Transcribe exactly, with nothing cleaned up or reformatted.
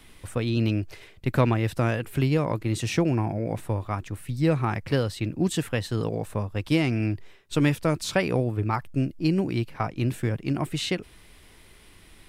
foreningen. Det kommer efter, at flere organisationer over for Radio fire har erklæret sin utilfredshed over for regeringen, som efter tre år ved magten endnu ikke har indført en officiel